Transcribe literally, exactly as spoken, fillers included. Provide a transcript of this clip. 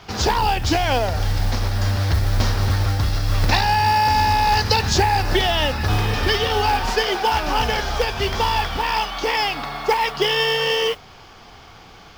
Challenger and the champion, the U F C one fifty-five pound king, Frankie